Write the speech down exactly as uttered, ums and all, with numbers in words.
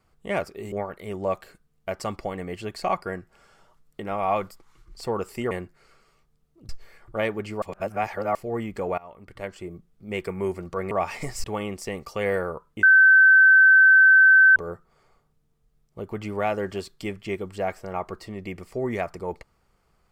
yeah, warrant a look at some point in Major League Soccer. And, you know, I would sort of theorize, right? Would you rather that before you go out and potentially make a move and bring in Rise, Dwayne Saint Clair, or like, would you rather just give Jacob Jackson an opportunity before you have to go?